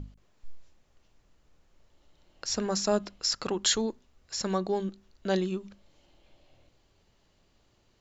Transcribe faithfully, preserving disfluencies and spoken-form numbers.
самосад скручу самогон налью